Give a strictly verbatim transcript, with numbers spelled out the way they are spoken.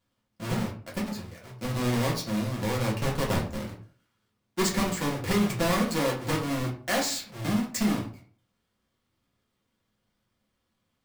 I think it's in yellow. Once more, Lord, I can't go back there. This comes from Paige Barnes at W S B T.